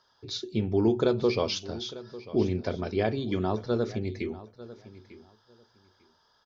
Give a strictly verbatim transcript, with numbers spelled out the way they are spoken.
Involucra dos hostes, un intermediari i un altre definitiu.